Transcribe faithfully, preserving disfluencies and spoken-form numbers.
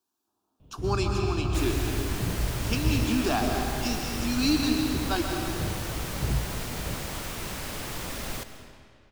twenty twenty-two. Can you do that? Do you even, like...